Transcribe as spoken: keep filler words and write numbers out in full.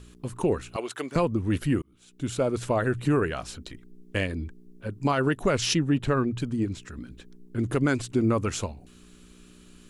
Of course, I was compelled to refuse, to satisfy her curiosity, and, at my request, she returned to the instrument and commenced another song.